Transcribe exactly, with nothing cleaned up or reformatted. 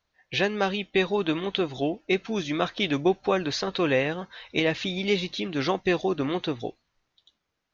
Jeanne-Marie Perrot de Montevraud, épouse du marquis de Beaupoil de Saint-Aulaire, est la fille illégitime de Jean Perrot de Montevraud.